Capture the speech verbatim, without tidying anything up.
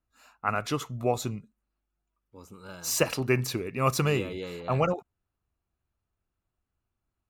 and I just wasn't wasn't there settled into it. You know what I mean? Yeah, yeah, yeah. And when I,